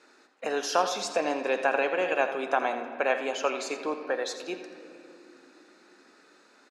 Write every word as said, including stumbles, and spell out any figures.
Els socis tenen dret a rebre gratuïtament, prèvia sol·licitud per escrit,